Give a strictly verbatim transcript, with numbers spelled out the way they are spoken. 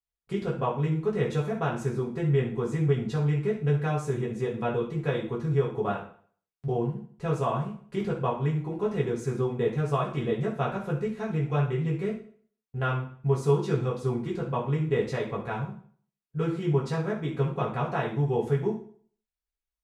Kỹ thuật bọc link có thể cho phép bạn sử dụng tên miền của riêng mình trong liên kết, nâng cao sự hiện diện và độ tin cậy của thương hiệu của bạn. bốn. Theo dõi. Kỹ thuật bọc link cũng có thể được sử dụng để theo dõi tỷ lệ nhấp và các phân tích khác liên quan đến liên kết. năm. Một số trường hợp dùng kỹ thuật bọc link để chạy quảng cáo. Đôi khi một trang web bị cấm quảng cáo tại Google, Facebook,